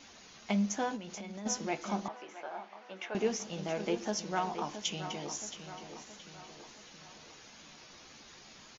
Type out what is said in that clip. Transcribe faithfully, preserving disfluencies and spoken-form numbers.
Enter Maintenance Record Officer, introduced in the latest round of changes.